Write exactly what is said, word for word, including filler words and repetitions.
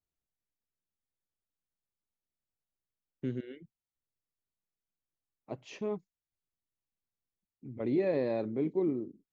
हम्म। अच्छा। बढ़िया है यार, बिल्कुल।